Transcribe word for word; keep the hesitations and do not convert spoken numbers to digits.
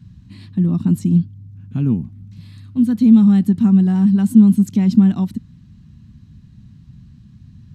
Hallo auch an Sie. Hallo. Unser Thema heute, Pamela, lassen wir uns uns gleich mal auf